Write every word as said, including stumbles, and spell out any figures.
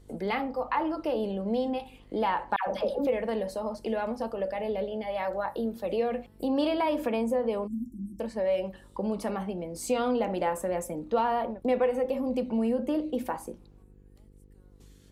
blanco, algo que ilumine la parte inferior de los ojos, y lo vamos a colocar en la línea de agua inferior. Y mire la diferencia de unos y otros, se ven con mucha más dimensión, la mirada se ve acentuada. Me parece que es un tip muy útil y fácil.